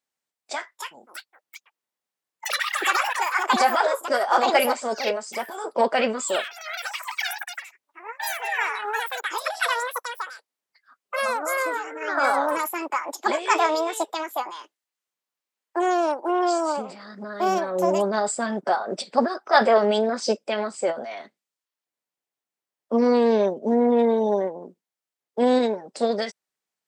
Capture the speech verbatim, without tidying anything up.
ジャジャパロック、あ、わかりますわかります。ジャパロックわかります。なんか、ジャパロッカーではみんな知ってますよね。うん、うん。知らないな、オーナー参加。ジャパロッカーではみんな知ってますよね。うん、うん。うん、そうです。